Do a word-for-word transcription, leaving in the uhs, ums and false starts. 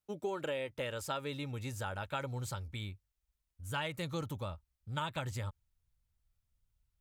तूं कोण रे टॅर्रासावेलीं म्हजीं झाडां काड म्हूण सांगपी? जाय तें कर तुका, ना काडचें हांव.